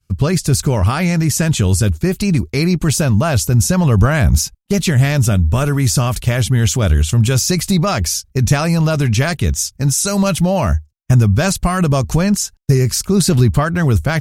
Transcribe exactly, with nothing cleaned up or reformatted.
the place to score high-end essentials at fifty to eighty percent less than similar brands. Get your hands on buttery soft cashmere sweaters from just sixty bucks, Italian leather jackets, and so much more. And the best part about Quince, they exclusively partner with factory